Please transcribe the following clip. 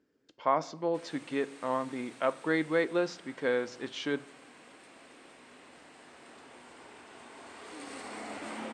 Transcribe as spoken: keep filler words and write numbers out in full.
it's possible to get on the upgrade wait list, because it should